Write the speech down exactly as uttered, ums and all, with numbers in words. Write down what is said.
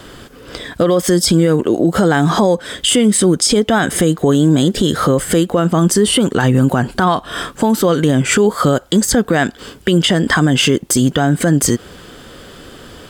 俄罗斯侵略乌克兰后，迅速切断非国营媒体和非官方资讯来源管道，封锁脸书和 Instagram， 并称他们是极端分子。